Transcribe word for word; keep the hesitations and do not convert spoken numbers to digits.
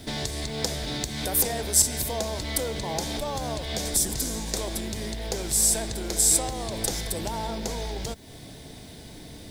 Ta fièvre si forte m'emporte, surtout quand tu nuis de cette sorte, ton amour me...